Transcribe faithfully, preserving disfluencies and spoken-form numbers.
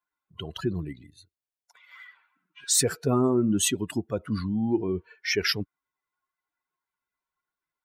d'entrer dans l'Église. Certains ne s'y retrouvent pas toujours, euh, cherchant